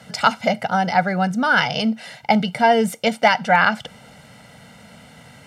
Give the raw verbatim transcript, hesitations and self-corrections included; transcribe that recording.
topic on everyone's mind. And because if that draft